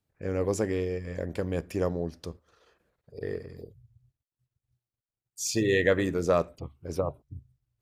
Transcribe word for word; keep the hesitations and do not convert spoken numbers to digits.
È una cosa che anche a me attira molto. E- Sì, hai capito, esatto, esatto.